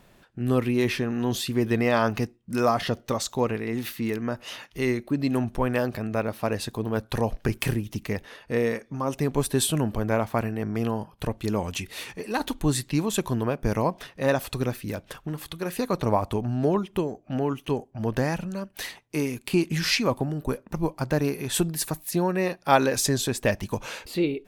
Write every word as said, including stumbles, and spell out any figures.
non riesce, non si vede neanche, lascia trascorrere il film e quindi non puoi neanche andare a fare, secondo me, troppe critiche, eh, ma al tempo stesso non puoi andare a fare nemmeno troppi elogi. E lato positivo, secondo me, però, è la fotografia, una fotografia che ho trovato molto molto moderna e che riusciva comunque proprio a dare soddisfazione al senso estetico. Sì,